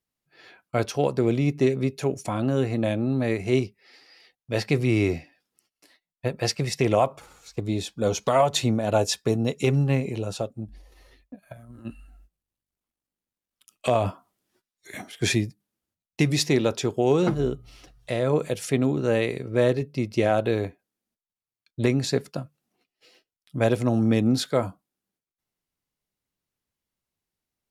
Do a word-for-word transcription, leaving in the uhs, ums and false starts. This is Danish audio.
Og jeg tror, det var lige der, vi to fangede hinanden med, hey, hvad skal vi, hvad, hvad skal vi stille op? Skal vi lave spørgeteam? Er der et spændende emne eller sådan? Øhm, og jeg skal sige, det vi stiller til rådighed, er jo at finde ud af, hvad er det, dit hjerte længes efter? Hvad er det for nogle mennesker,